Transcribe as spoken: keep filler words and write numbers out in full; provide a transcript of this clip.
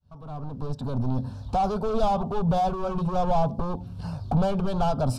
पर आपने पेस्ट कर दिया ताकि कोई आपको बैड वर्ड जो है वो आपको कमेंट में ना कर सके।